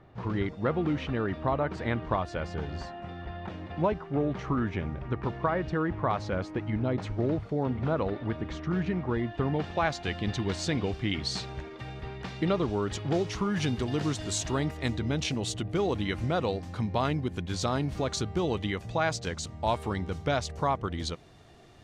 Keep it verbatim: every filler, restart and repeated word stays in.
create revolutionary products and processes. Like Rolltrusion, the proprietary process that unites roll-formed metal with extrusion-grade thermoplastic into a single piece. In other words, Rolltrusion delivers the strength and dimensional stability of metal combined with the design flexibility of plastics, offering the best properties of